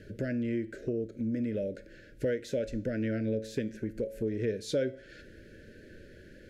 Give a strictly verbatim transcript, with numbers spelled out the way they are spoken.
brand new Korg Minilog. Very exciting brand new analog synth we've got for you here. So